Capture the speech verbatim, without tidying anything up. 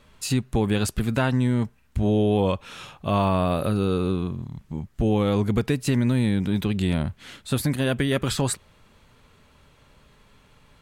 по вероисповеданию, по, а, по ЛГБТ-теме, ну и, и другие. Собственно говоря, я, я пришел...